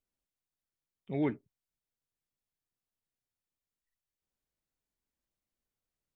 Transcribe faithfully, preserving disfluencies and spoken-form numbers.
قول.